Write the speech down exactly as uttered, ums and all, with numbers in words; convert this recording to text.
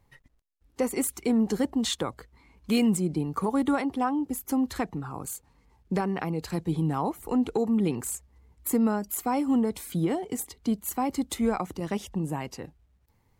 Das ist im dritten Stock. Gehen Sie den Korridor entlang bis zum Treppenhaus. Dann eine Treppe hinauf und oben links. Zimmer zweihundertvier ist die zweite Tür auf der rechten Seite.